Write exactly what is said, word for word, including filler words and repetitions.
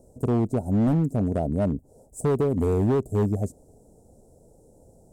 들어오지 않는 경우라면 세대 내에 대기하시